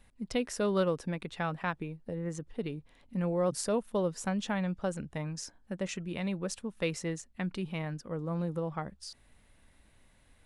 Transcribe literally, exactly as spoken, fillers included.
It takes so little to make a child happy that it is a pity, in a world so full of sunshine and pleasant things, that there should be any wistful faces, empty hands, or lonely little hearts.